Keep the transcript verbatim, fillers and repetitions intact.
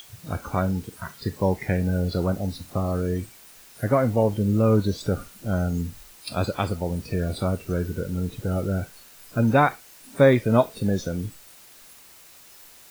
I climbed active volcanoes, I went on safari. I got involved in loads of stuff um, as, as a volunteer, so I had to raise a bit of money to go out there. And that faith and optimism